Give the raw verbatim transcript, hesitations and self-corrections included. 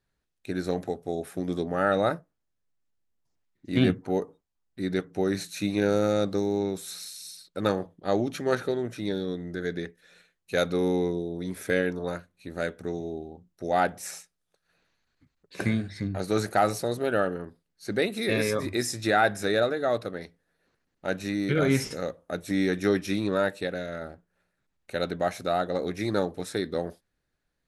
que eles vão pro, pro fundo do mar lá. E Sim. depois, e depois tinha dos. ah, Não, a última acho que eu não tinha no D V D. Que é a do Inferno lá, que vai pro, pro Hades. Sim, sim. As doze casas são as melhores mesmo. Se bem que É, esse, de- eu, esse de Hades aí era legal também. A de, eu as- esse, a, a de, a de Odin lá, que era, que era debaixo da água. lá- Odin não, Poseidon.